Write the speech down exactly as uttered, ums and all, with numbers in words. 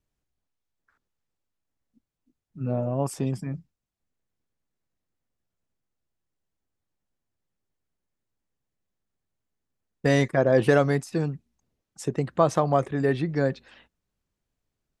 Não, sim, sim. Tem, cara. Geralmente você, você tem que passar uma trilha gigante.